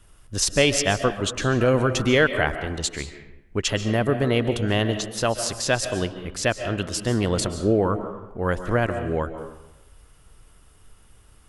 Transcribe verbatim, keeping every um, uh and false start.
The space effort was turned over to the aircraft industry, which had never been able to manage itself successfully except under the stimulus of war or a threat of war.